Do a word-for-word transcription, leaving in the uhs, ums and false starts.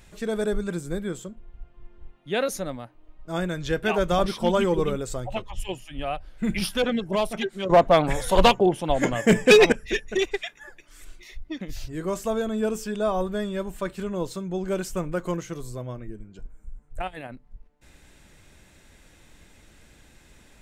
Kire verebiliriz, ne diyorsun? Yarısını mı? Aynen, cephede ya, daha bir kolay olur öyle sanki. Sadakası olsun ya. İşlerimiz rast gitmiyor zaten. Sadak olsun amına. Yugoslavya'nın yarısıyla Albanya bu fakirin olsun. Bulgaristan'ı da konuşuruz zamanı gelince. Aynen.